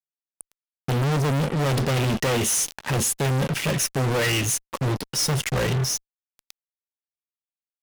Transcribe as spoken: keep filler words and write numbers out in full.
The northern red-belly dace has thin, flexible rays called soft rays.